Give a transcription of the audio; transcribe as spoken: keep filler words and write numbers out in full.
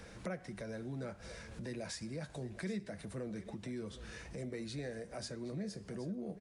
práctica de alguna de las ideas concretas que fueron discutidos en Beijing hace algunos meses, pero hubo